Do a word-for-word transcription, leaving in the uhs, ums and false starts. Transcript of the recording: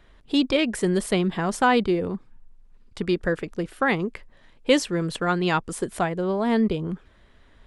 He digs in the same house I do. To be perfectly frank, his rooms were on the opposite side of the landing.